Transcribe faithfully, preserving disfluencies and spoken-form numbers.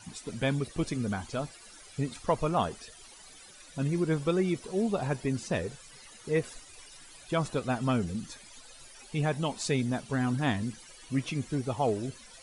that Ben was putting the matter in its proper light, and he would have believed all that had been said if, just at that moment, he had not seen that brown hand reaching through the hole